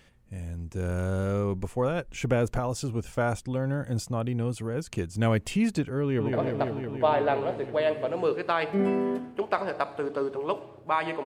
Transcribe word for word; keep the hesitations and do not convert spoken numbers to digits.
And uh, before that, Shabazz Palaces with Fast Learner and Snotty Nose Rez Kids. Now, I teased it earlier. Có thể tập vài lần nó sẽ quen và nó mượt cái tay. Chúng ta có thể tập từ từ từng lúc ba giây.